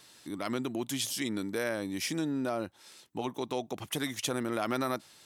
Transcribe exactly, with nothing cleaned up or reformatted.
라면도 못 드실 수 있는데 이제 쉬는 날 먹을 것도 없고 밥 차리기 귀찮으면 라면 하나